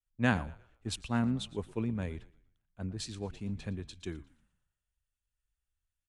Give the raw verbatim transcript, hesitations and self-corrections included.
Now, his plans were fully made, and this is what he intended to do.